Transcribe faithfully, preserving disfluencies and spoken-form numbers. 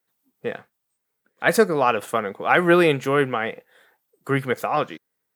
Yeah. I took a lot of fun and cool. I really enjoyed my Greek mythology.